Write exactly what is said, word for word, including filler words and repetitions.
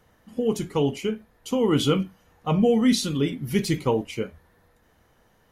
horticulture, tourism and more recently viticulture.